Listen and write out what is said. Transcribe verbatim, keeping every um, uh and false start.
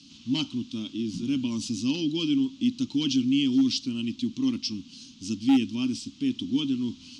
maknuta iz rebalansa za ovu godinu i također nije uvrštena niti u proračun za dvije tisuće dvadeset petu godinu.